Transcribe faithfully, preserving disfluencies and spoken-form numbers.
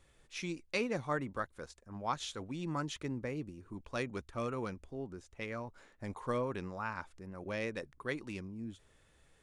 She ate a hearty breakfast and watched a wee munchkin baby who played with Toto and pulled his tail and crowed and laughed in a way that greatly amused her.